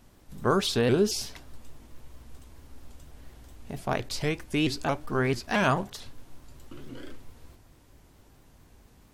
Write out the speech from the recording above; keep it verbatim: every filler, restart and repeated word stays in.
versus if I take these upgrades out,